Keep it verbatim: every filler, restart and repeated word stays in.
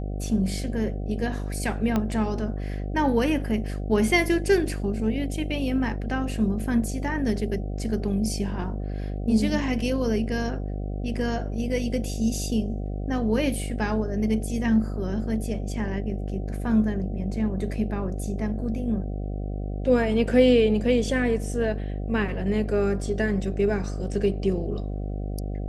挺是个一个小妙招的。那我也可以，我现在就正愁说，因为这边也买不到什么放鸡蛋的这个这个东西哈。你这个还给我了一个、嗯、一个一个一个提醒，那我也去把我的那个鸡蛋盒和剪下来给给放在里面，这样我就可以把我鸡蛋固定了。对，你可以你可以下一次买了那个鸡蛋，你就别把盒子给丢了。